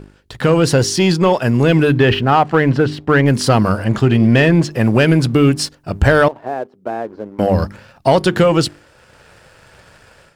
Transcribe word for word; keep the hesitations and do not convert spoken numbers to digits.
Tecovas has seasonal and limited edition offerings this spring and summer, including men's and women's boots, apparel, hats, bags, and more. All Tecovas